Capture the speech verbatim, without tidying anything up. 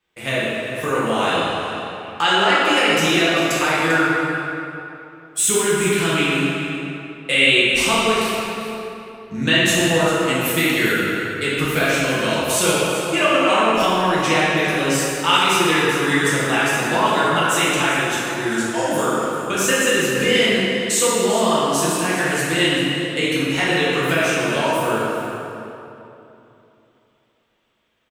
head for a while. I like the idea of Tiger sort of becoming a public mentor and figure in professional golf. So, you know, when Arnold Palmer and Jack Nicklaus, obviously their careers have lasted longer. I'm not saying Tiger's career is over, but since it has been so long since Tiger has been a competitive professional golfer,